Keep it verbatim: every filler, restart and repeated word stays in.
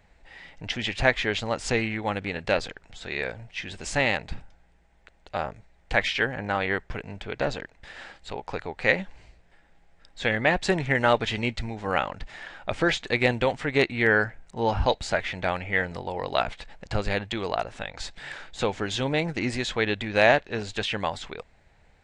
and choose your textures, and let's say you want to be in a desert. So you choose the sand um, texture, and now you're put into a desert. So we'll click OK. So your map's in here now, but you need to move around. Uh, first, again, don't forget your little help section down here in the lower left that tells you how to do a lot of things. So for zooming, the easiest way to do that is just your mouse wheel.